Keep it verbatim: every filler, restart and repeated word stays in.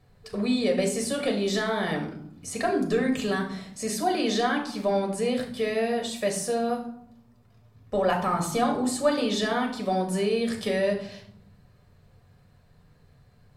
Oui, ben c'est sûr que les gens... Euh, c'est comme deux clans. C'est soit les gens qui vont dire que je fais ça pour l'attention, ou soit les gens qui vont dire que